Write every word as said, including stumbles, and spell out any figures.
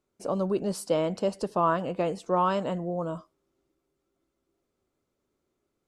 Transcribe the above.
on the witness stand testifying against Ryan and Warner.